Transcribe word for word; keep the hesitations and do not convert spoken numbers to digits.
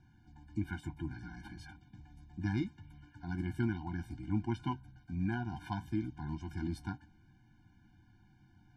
infraestructuras de la defensa. De ahí a la dirección de la Guardia Civil, un puesto nada fácil para un socialista